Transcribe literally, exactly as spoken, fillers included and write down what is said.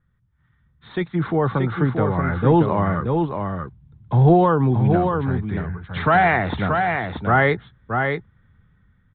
sixty-four from the free throw line. Those are those are horror movie horror numbers, movie right numbers right trash, trash, right, numbers. right.